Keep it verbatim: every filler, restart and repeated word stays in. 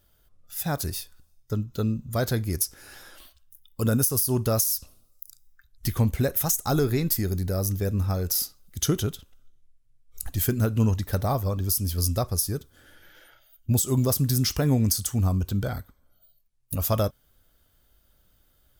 Fertig. Dann, dann weiter geht's. Und dann ist das so, dass die komplett, fast alle Rentiere, die da sind, werden halt getötet. Die finden halt nur noch die Kadaver und die wissen nicht, was denn da passiert. Muss irgendwas mit diesen Sprengungen zu tun haben mit dem Berg. Der Vater